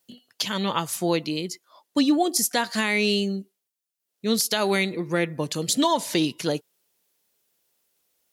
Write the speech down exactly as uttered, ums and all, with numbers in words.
cannot afford it, but you want to start carrying, you want to start wearing red bottoms, not fake, like